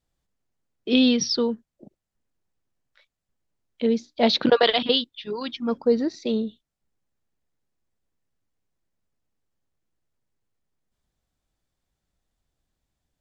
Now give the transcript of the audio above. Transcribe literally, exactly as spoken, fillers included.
Isso. Eu es- acho que o nome era Hey Jude, uma coisa assim.